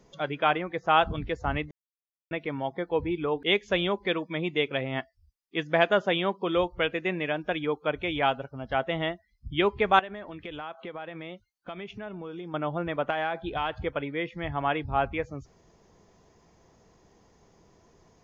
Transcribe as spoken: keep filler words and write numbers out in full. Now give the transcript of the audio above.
अधिकारियों के साथ उनके सानिध्य के मौके को भी लोग एक संयोग के रूप में ही देख रहे हैं। इस बेहतर संयोग को लोग प्रतिदिन निरंतर योग करके याद रखना चाहते हैं। योग के बारे में, उनके लाभ के बारे में कमिश्नर मुरली मनोहर ने बताया कि आज के परिवेश में हमारी भारतीय संस्कृति